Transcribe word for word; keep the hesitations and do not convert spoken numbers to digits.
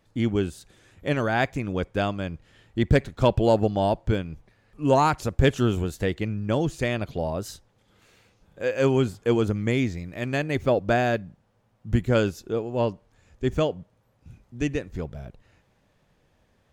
he was interacting with them, and he picked a couple of them up, and lots of pictures was taken. No Santa Claus. It was it was amazing. And then they felt bad because, well, they felt, they didn't feel bad.